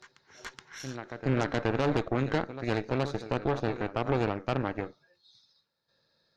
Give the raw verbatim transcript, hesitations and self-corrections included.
En la catedral de Cuenca realizó las estatuas del retablo del altar mayor.